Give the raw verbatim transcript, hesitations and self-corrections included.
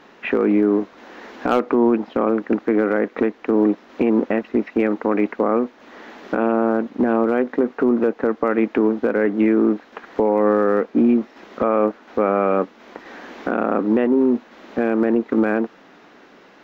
show you how to install and configure right click tools in S C C M twenty twelve. Uh, now right click tools are third party tools that are used for ease of uh, uh, many uh, many commands